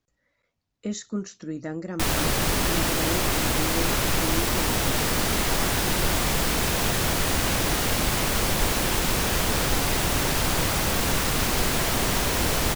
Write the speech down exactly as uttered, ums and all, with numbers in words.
És construïda en gran part amb granit finament polit i